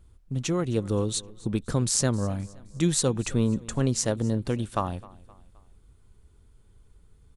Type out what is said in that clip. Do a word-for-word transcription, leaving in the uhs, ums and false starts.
Majority of those who become samurai do so between twenty-seven and thirty-five.